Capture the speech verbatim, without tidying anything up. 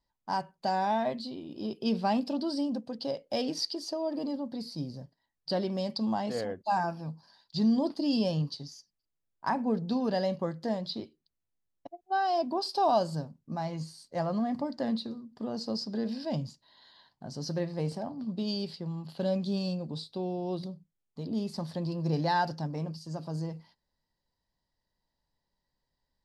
à tarde e, e vai introduzindo, porque é isso que seu organismo precisa, de alimento mais Certo. saudável, de nutrientes. A gordura, ela é importante? Ela é gostosa, mas ela não é importante para a sua sobrevivência. A sua sobrevivência é um bife, um franguinho gostoso, delícia, um franguinho grelhado também, não precisa fazer